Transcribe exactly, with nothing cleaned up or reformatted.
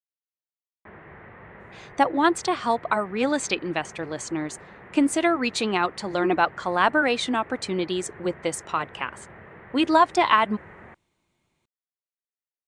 that wants to help our real estate investor listeners, consider reaching out to learn about collaboration opportunities with this podcast. We'd love to add